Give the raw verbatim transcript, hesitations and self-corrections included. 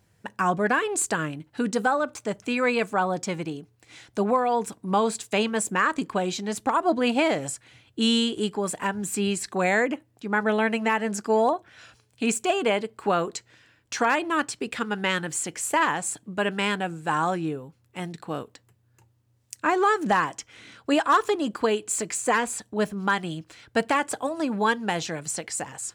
Albert Einstein, who developed the theory of relativity. The world's most famous math equation is probably his, E equals mc squared. Do you remember learning that in school? He stated, quote, "Try not to become a man of success, but a man of value," end quote. I love that. We often equate success with money, but that's only one measure of success.